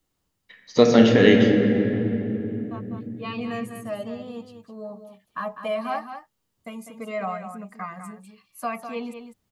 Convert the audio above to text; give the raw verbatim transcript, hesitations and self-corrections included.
Situação diferente. Uhum. E aí nessa série, tipo, a Terra tem super-heróis, no caso. Só que eles